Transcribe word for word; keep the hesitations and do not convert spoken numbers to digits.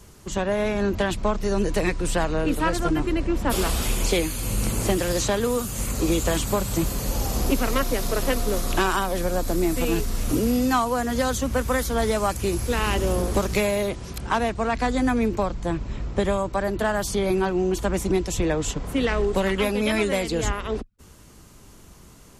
Usaré el transporte donde tenga que usarla. ¿Y sabe dónde no. tiene que usarla? Sí, centros de salud y transporte. ¿Y farmacias, por ejemplo? Ah, ah es verdad también. Sí. No, bueno, yo el súper por eso la llevo aquí. Claro. Porque, a ver, por la calle no me importa, pero para entrar así en algún establecimiento sí la uso. Sí la uso. Por el bien mío y el de ellos. Aunque...